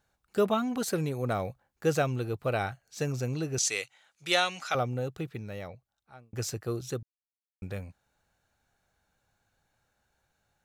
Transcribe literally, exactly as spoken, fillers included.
गोबां बोसोरनि उनाव गोजाम लोगोफोरा जोंजों लोगोसे ब्याम खालामनो फैफिन्नायाव आं गोसोखौ जोबोद मोन्दों।